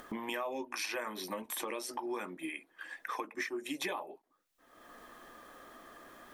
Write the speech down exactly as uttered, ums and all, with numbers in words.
miało grzęznąć coraz głębiej, choćby się wiedziało.